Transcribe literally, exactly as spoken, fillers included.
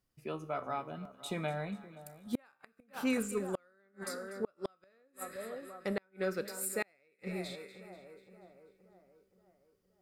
feels about Robin to Mary. Yeah, I think he's learned what love is, and now he knows what to say, and he's